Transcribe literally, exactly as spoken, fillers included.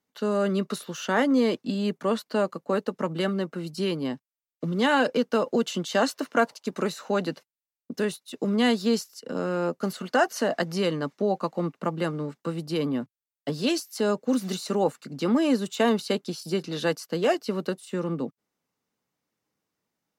э, непослушание и просто какое-то проблемное поведение. У меня это очень часто в практике происходит. То есть у меня есть э, консультация отдельно по какому-то проблемному поведению, а есть э, курс дрессировки, где мы изучаем всякие сидеть, лежать, стоять и вот эту всю ерунду.